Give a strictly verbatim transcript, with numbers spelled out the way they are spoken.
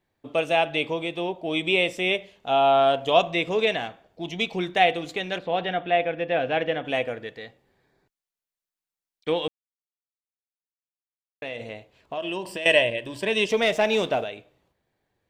ऊपर से आप देखोगे तो कोई भी ऐसे जॉब देखोगे ना, कुछ भी खुलता है तो उसके अंदर सौ जन अप्लाई कर देते हैं, हजार जन अप्लाई कर देते हैं। तो रहे हैं और लोग सह रहे हैं, दूसरे देशों में ऐसा नहीं होता भाई।